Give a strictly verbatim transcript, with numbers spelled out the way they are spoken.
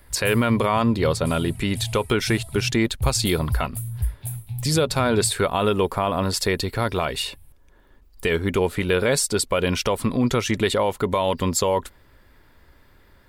Zellmembran, die aus einer Lipid-Doppelschicht besteht, passieren kann. Dieser Teil ist für alle Lokalanästhetika gleich. Der hydrophile Rest ist bei den Stoffen unterschiedlich aufgebaut und sorgt